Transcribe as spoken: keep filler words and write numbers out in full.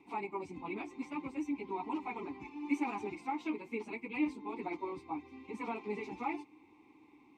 Finding promising polymers, we start processing into a hollow fiber membrane. This has an asymmetric structure with a thin selective layer supported by a porous part. In several optimization trials,